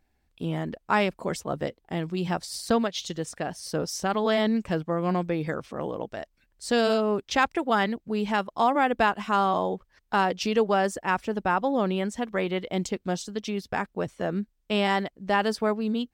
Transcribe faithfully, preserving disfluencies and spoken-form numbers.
And I, of course, love it. And we have so much to discuss. So settle in because we're going to be here for a little bit. So chapter one, we have all read about how uh, Judah was after the Babylonians had raided and took most of the Jews back with them. And that is where we meet